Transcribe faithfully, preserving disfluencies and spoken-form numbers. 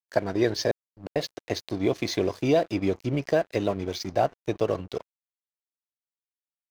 canadiense, Best estudió fisiología y bioquímica en la Universidad de Toronto.